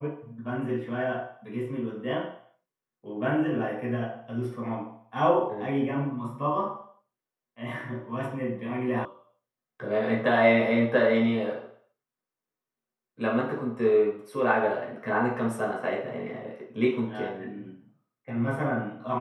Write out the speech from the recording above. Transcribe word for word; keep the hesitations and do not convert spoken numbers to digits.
بنزل شويه بجسمي لقدام، وبنزل بعد كده ادوس فرامل، او مم. اجي جنب مصطبه واسند رجلي على. تمام. انت انت يعني لما انت كنت بتسوق العجله، انت كان عندك كام سنه ساعتها؟ يعني ليه كنت آه، يعني؟ كان كان مثلا